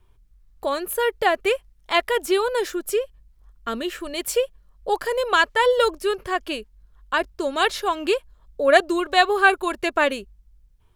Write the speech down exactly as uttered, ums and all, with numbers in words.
কন্সার্টটাতে একা যেও না সূচি। আমি শুনেছি ওখানে মাতাল লোকজন থাকে আর তোমার সঙ্গে ওরা দুর্ব্যবহার করতে পারে।